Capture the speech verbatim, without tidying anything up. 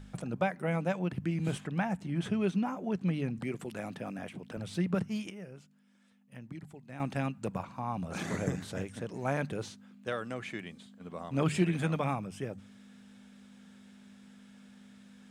In the background, that would be Mister Matthews, who is not with me in beautiful downtown Nashville, Tennessee, but he is in beautiful downtown, the Bahamas, for heaven's sakes, Atlantis. There are no shootings in the Bahamas. No shootings in the Bahamas, yeah.